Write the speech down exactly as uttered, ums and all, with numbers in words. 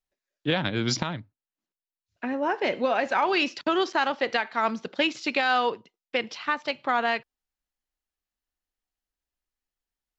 Yeah, it was time. I love it. Well, as always, total saddle fit dot com is the place to go. Fantastic product.